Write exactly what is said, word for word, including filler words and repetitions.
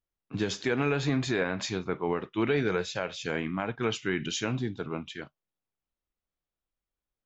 Gestiona les incidències de cobertura i de la xarxa i marca les prioritzacions d'intervenció.